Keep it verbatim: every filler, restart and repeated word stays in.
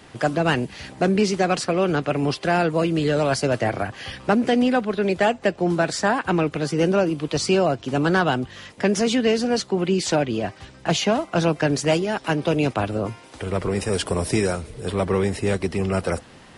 Al capdavant, vam visitar Barcelona per mostrar el bo i millor de la seva terra. Vam tenir l'oportunitat de conversar amb el president de la Diputació, a qui demanàvem que ens ajudés a descobrir Sòria. Això és el que ens deia Antonio Pardo. És la província desconocida, és la província que té un atractiu.